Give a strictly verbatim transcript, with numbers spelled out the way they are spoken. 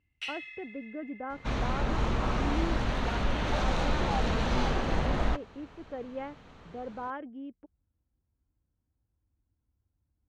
अष्टदिग्गज दा खिताब इस करियै दरबार गी